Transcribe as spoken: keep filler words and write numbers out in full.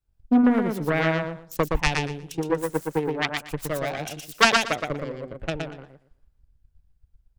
"You might as well," said Patty, and she listlessly watched Priscilla as she scratched at the lily with a penknife.